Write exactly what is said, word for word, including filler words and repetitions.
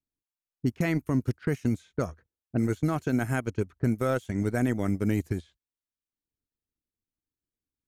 He came from patrician stock and was not in the habit of conversing with anyone beneath his